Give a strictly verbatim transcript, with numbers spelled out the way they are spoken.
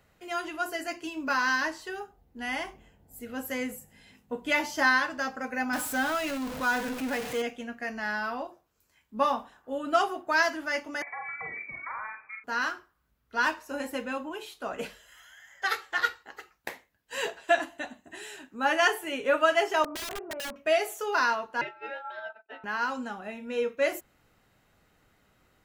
A opinião de vocês aqui embaixo, né? Se vocês, o que acharam da programação e o quadro que vai ter aqui no canal. Bom, o novo quadro vai começar, tá? Claro que se eu receber alguma história. Mas assim, eu vou deixar o meu e-mail pessoal, tá? Não, não, é o e-mail pessoal.